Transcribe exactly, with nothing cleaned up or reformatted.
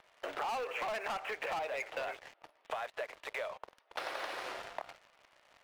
I'll try not to die like that. Five seconds to go.